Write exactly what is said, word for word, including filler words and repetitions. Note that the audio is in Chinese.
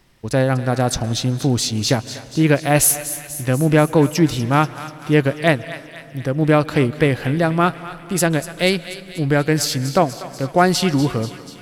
我再让大家重新复习一下。第一个 S， 你的目标够具体吗？第二个 N， 你的目标可以被衡量吗？第三个 A， 目标跟行动的关系如何？